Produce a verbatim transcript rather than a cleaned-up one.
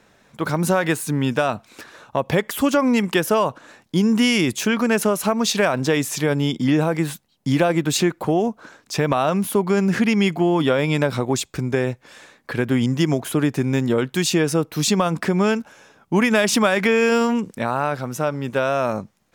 또 감사하겠습니다. 어, 백소정님께서 인디 출근해서 사무실에 앉아있으려니 일하기, 일하기도 싫고 제 마음속은 흐림이고 여행이나 가고 싶은데 그래도 인디 목소리 듣는 열두 시에서 두 시만큼은 우리 날씨 맑음. 야, 감사합니다.